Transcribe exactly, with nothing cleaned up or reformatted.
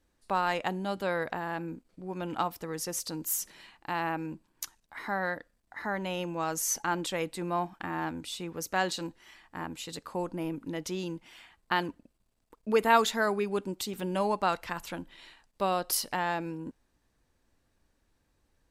by another um, woman of the resistance. Um, her her name was Andrée Dumont. Um, she was Belgian. Um, she had a code name Nadine, and without her, we wouldn't even know about Catherine. But um,